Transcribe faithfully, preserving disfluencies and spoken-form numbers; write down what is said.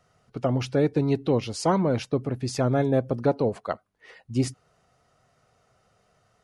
потому что это не то же самое, что профессиональная подготовка. Действительно,